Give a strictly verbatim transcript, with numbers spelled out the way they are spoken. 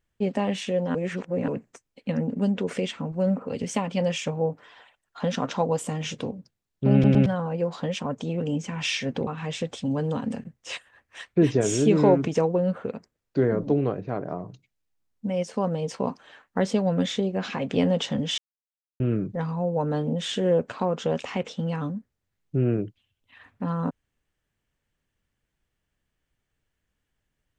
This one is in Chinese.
但是呢，为数不有，嗯，温度非常温和，就夏天的时候很少超过三十度，冬天嗯，呢又很少低于零下十度啊，还是挺温暖的，这简直就是气候比较温和。对啊，嗯，冬暖夏凉。没错没错，而且我们是一个海边的城市，嗯然后我们是靠着太平洋。嗯，啊。